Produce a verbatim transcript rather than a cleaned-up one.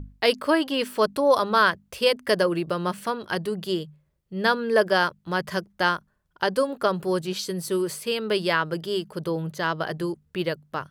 ꯑꯩꯈꯣꯏꯒꯤ ꯐꯣꯇꯣ ꯑꯃ ꯊꯦꯠꯀꯗꯧꯔꯤꯕ ꯃꯐꯝ ꯑꯗꯨꯒꯤ ꯅꯝꯂꯒ ꯃꯊꯛꯇ ꯑꯗꯨꯝ ꯀꯝꯄꯣꯖꯤꯁꯟꯁꯨ ꯁꯦꯝꯕ ꯌꯥꯕꯒꯤ ꯈꯨꯗꯣꯡꯆꯥꯕ ꯑꯗꯨ ꯄꯤꯔꯛꯄ꯫